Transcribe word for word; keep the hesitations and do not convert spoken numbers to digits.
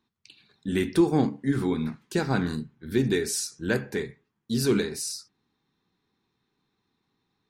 Les torrents Uvone, Karami, Vedès, Latay, Isolès.